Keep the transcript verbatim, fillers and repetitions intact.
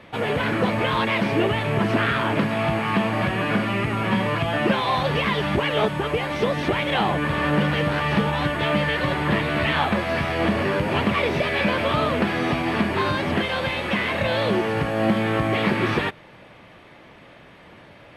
Las flores lo ven pasar. No odia al pueblo, también su suegro. No me vas a onda, me me gustan los. Acariciame la voz. Oh, espero venga Ruth. De la